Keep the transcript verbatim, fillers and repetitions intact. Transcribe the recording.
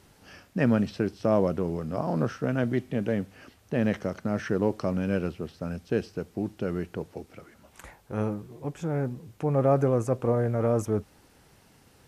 Nema ni sredstava dovoljno, a ono što je najbitnije da im te nekak naše lokalne nerazvrstane ceste, puteve i to popravimo. E, općina je puno radila zapravo i na razvoju